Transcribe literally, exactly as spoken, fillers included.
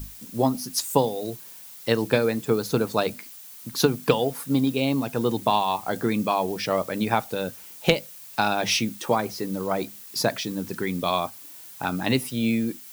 once it's full, it'll go into a sort of like sort of golf mini game, like a little bar, a green bar will show up, and you have to hit uh, shoot twice in the right section of the green bar. Um, and if you